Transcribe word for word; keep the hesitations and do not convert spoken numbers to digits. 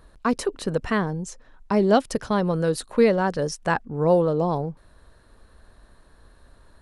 I took to the pans. I love to climb on those queer ladders that roll along.